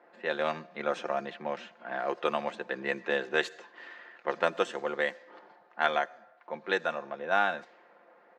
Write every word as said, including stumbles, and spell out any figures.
Castilla y León y los organismos eh, autónomos dependientes de esta. Por tanto, se vuelve a la completa normalidad.